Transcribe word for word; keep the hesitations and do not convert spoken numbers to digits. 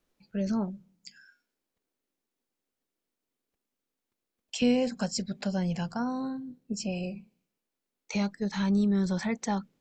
그래서 계속 같이 붙어 다니다가 이제 대학교 다니면서 살짝